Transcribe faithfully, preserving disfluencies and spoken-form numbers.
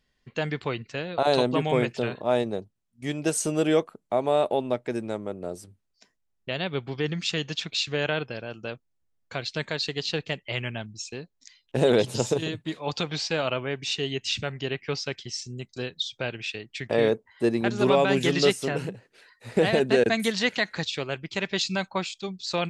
Pointten bir pointe. Aynen, bir Toplam on point'im. metre. Aynen. Günde sınır yok ama on dakika dinlenmen lazım. Yani abi bu benim şeyde çok işime yarardı herhalde. Karşıdan karşıya geçerken en önemlisi. Evet. İkincisi bir otobüse, arabaya bir şeye yetişmem gerekiyorsa kesinlikle süper bir şey. Çünkü Evet. Dediğin her gibi zaman durağın ben ucundasın. gelecekken, evet, hep ben Evet. gelecekken kaçıyorlar. Bir kere peşinden koştum, sonra